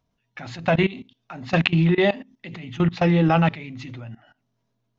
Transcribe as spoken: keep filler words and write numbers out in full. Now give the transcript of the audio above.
Kazetari, antzerkigile eta itzultzaile lanak egin zituen.